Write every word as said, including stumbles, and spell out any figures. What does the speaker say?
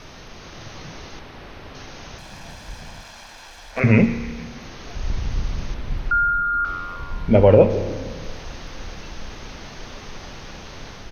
Ujú. ¿De acuerdo?